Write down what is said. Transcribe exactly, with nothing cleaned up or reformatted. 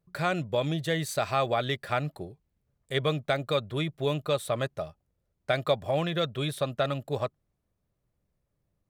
ଆୟୁବ୍ ଖାନ୍ ବମିଜାଇ ଶାହା ୱାଲି ଖାନ୍‌ଙ୍କୁ ଏବଂ ତାଙ୍କ ଦୁଇ ପୁଅଙ୍କ ସମେତ ତାଙ୍କ ଭଉଣୀର ଦୁଇ ସନ୍ତାନଙ୍କୁ ହତ୍ୟା କରିଥିଲେ ।